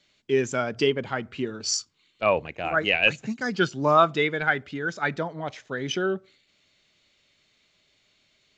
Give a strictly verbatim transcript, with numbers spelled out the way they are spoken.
is uh, David Hyde Pierce. Oh my God! Right? Yeah, I think I just love David Hyde Pierce. I don't watch Frasier.